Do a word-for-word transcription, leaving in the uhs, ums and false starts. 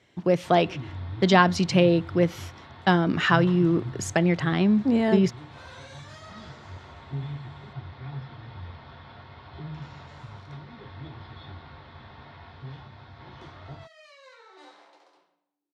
with like the jobs you take, with um, how you spend your time. Yeah. You